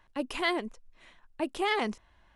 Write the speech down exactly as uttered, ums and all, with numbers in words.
I can't. I can't.